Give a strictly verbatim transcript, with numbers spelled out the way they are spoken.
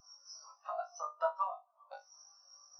فصدقا